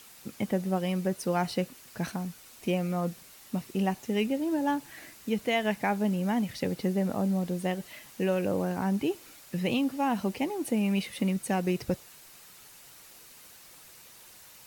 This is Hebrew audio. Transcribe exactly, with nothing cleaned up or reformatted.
את הדברים בצורה שככה תהיה מאוד מפעילת טריגרים, אלא יותר רכה ונעימה. אני חושבת שזה מאוד מאוד עוזר לא לעורר אנטי. ואם כבר אנחנו כן נמצאים עם מישהו שנמצא בהתפתחות,